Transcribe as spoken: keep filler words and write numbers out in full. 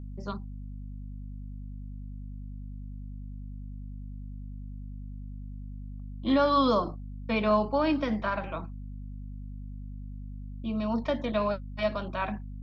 Eso. Lo dudo, pero puedo intentarlo. Si me gusta, te lo voy a contar.